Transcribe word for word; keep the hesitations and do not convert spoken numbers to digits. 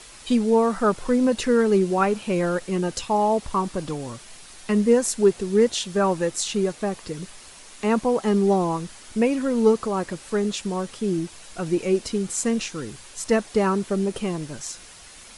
He wore her prematurely white hair in a tall pompadour, and this, with the rich velvets she affected, ample and long, made her look like a French marquise of the eighteenth century, stepped down from the canvas.